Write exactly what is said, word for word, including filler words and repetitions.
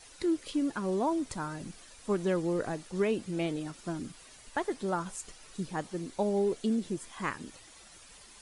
took him a long time, for there were a great many of them, but at last he had them all in his hand.